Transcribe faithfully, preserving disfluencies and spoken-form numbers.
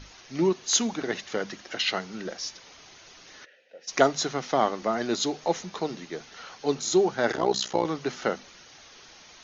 nur zu gerechtfertigt erscheinen lässt. Das ganze Verfahren war eine so offenkundige und so herausfordernde